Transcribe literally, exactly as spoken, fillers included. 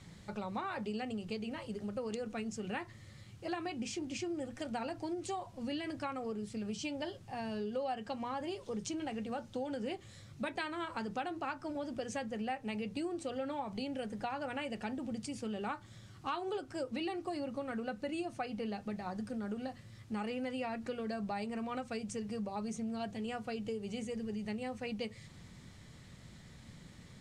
பார்க்கலாமா அப்படின்லாம் நீங்கள் கேட்டிங்கன்னா இதுக்கு மட்டும் ஒரே ஒரு பாயிண்ட் சொல்கிறேன். எல்லாமே டிஷ்ஷும் டிஷ்ஷும்னு இருக்கிறதால கொஞ்சம் வில்லனுக்கான ஒரு சில விஷயங்கள் லோவாக இருக்க மாதிரி ஒரு சின்ன நெகட்டிவாக தோணுது. பட் ஆனால் அது படம் பார்க்கும்போது பெருசாக தெரியல. நெகட்டிவ்னு சொல்லணும் அப்படின்றதுக்காக வேணால் இதை கண்டுபிடிச்சி சொல்லலாம். அவங்களுக்கு வில்லனுக்கும் இவருக்கும் நடுவில் பெரிய ஃபைட் இல்லை. பட் அதுக்கு நடுவில் நிறைய நிறைய ஆட்களோட பயங்கரமான ஃபைட்ஸ் இருக்குது. பாபி சிம்ஹா தனியாக ஃபைட்டு, விஜய் சேதுபதி தனியாக ஃபைட்டு,